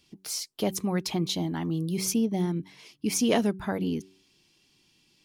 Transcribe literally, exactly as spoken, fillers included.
gets more attention. I mean, you see them, you see other parties